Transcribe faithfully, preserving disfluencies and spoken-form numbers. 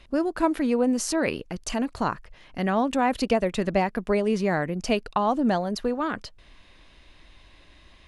We will come for you in the Surrey at ten o'clock and all drive together to the back of Braley's yard and take all the melons we want."